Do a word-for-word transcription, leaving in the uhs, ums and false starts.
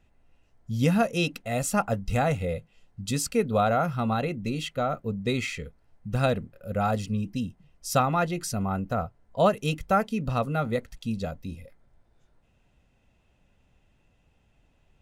यह एक ऐसा अध्याय है जिसके द्वारा हमारे देश का उद्देश्य धर्म, राजनीति, सामाजिक समानता और एकता की भावना व्यक्त की जाती है।